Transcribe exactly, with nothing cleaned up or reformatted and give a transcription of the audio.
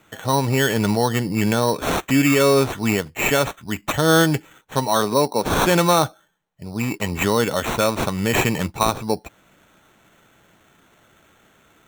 Home here in the Morgan You Know studios. We have just returned from our local cinema, and we enjoyed ourselves some Mission Impossible.